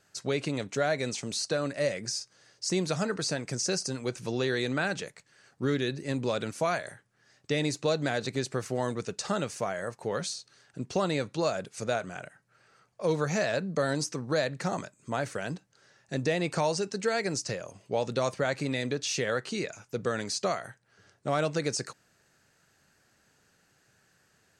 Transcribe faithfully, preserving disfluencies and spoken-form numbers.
waking of dragons from stone eggs seems one hundred percent consistent with Valyrian magic, rooted in blood and fire. Dany's blood magic is performed with a ton of fire, of course, and plenty of blood, for that matter. Overhead burns the Red Comet, my friend, and Dany calls it the Dragon's Tail, while the Dothraki named it Sher Akia, the Burning Star. Now, I don't think it's a